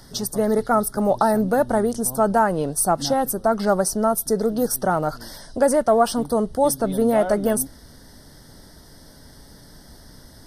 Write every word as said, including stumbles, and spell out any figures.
В качестве американскому А Н Б правительства Дании. Сообщается также о восемнадцати других странах. Газета «Вашингтон-Пост» обвиняет агентство